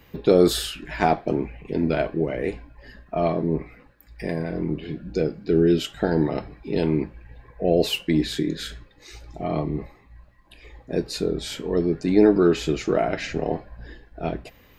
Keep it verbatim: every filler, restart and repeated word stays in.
It does happen in that way, um, and that there is karma in all species. Um, it says, or that the universe is rational. Uh,